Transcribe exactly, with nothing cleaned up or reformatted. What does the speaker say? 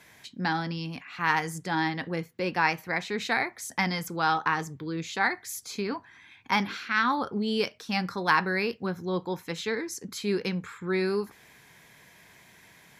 Melanie has done with Big Eye Thresher sharks and as well as blue sharks too, and how we can collaborate with local fishers to improve